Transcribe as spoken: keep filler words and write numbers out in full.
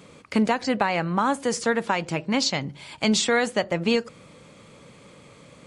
conducted by a Mazda certified technician ensures that the vehicle